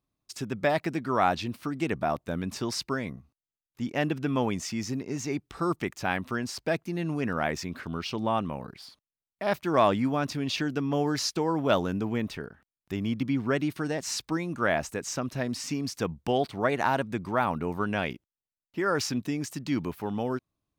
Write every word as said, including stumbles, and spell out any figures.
to the back of the garage and forget about them until spring. The end of the mowing season is a perfect time for inspecting and winterizing commercial lawnmowers. After all, you want to ensure the mowers store well in the winter. They need to be ready for that spring grass that sometimes seems to bolt right out of the ground overnight. Here are some things to do before mowers.